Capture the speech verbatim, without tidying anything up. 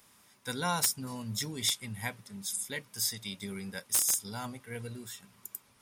The last known Jewish inhabitants fled the city during the Islamic Revolution.